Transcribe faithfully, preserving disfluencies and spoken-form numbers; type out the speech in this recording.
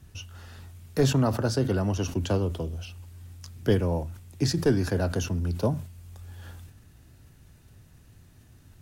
Es una frase que la hemos escuchado todos. Pero, ¿y si te dijera que es un mito?